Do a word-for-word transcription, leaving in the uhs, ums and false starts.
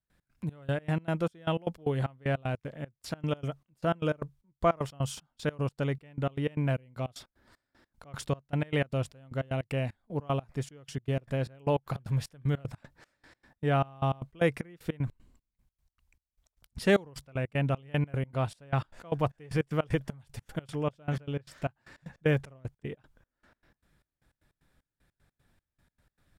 Joo, ja eihän nämä tosiaan lopu ihan vielä, että et Chandler, Chandler Parsons seurusteli Kendall Jennerin kanssa kaksituhattaneljätoista, jonka jälkeen ura lähti syöksykierteeseen loukkaantumisten myötä. Ja Blake Griffin seurustelee Kendall Jennerin kanssa ja kaupattiin sitten välittömästi myös Los Angelesista Detroitia.